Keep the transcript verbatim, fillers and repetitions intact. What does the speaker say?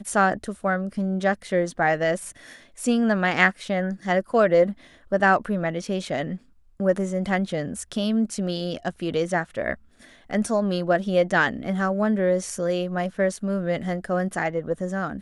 sought to form conjectures by this, seeing that my action had accorded without premeditation with his intentions, came to me a few days after, and told me what he had done, and how wondrously my first movement had coincided with his own.